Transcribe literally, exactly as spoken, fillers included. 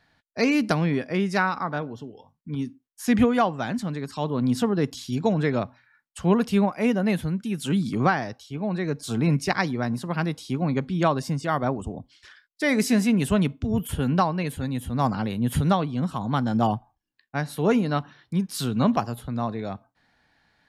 A 等于 A 加二百五十五，你 C P U 要完成这个操作，你是不是得提供这个，除了提供 A 的内存地址以外，提供这个指令加以外，你是不是还得提供一个必要的信息二百五十五？这个信息你说你不存到内存，你存到哪里？你存到银行吗？难道？哎，所以呢，你只能把它存到这个